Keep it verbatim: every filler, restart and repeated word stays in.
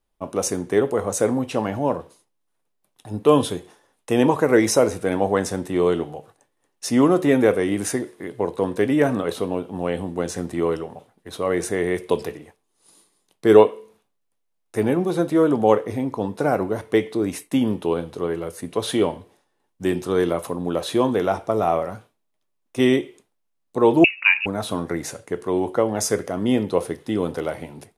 placentero, pues va a ser mucho mejor. Entonces, tenemos que revisar si tenemos buen sentido del humor. Si uno tiende a reírse por tonterías, no, eso no, no es un buen sentido del humor. Eso a veces es tontería. Pero tener un buen sentido del humor es encontrar un aspecto distinto dentro de la situación, dentro de la formulación de las palabras, que produzca una sonrisa, que produzca un acercamiento afectivo entre la gente.